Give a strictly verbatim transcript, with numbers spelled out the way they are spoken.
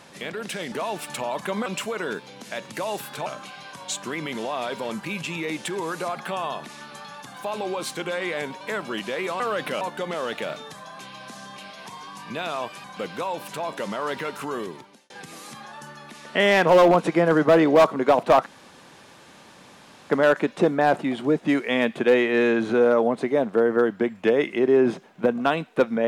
Entertain Golf Talk on Twitter at Golf Talk. Streaming live on P G A Tour dot com. Follow us today and every day on America Talk America. Now, the Golf Talk America crew. And hello once again, everybody. Welcome to Golf Talk America. Tim Matthews with you. And today is, uh, once again, very, very big day. It is the ninth of May.